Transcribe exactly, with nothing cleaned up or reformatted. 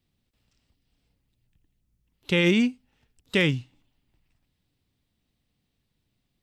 tey tey